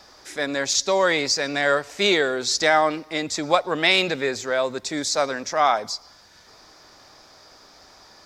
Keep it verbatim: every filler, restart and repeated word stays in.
and their stories and their fears down into what remained of Israel, the two southern tribes.